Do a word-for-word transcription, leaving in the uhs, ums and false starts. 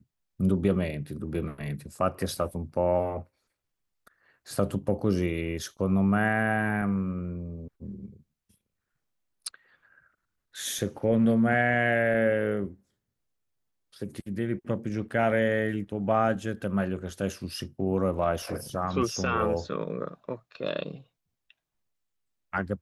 Indubbiamente, indubbiamente. Infatti è stato un po', è stato un po' così. Secondo me, mh, secondo me, se ti devi proprio giocare il tuo budget, è meglio che stai sul sicuro e vai sul Sul Samsung o Samsung, ok. anche